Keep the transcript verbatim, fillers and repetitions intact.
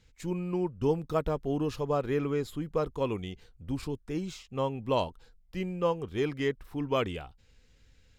চুন্নু ডোমকাটা পৌরসভার railway sweeper colony দুশো তেইশ নং ব্লক, তিন নং রেলগেট, ফুলবাড়িয়া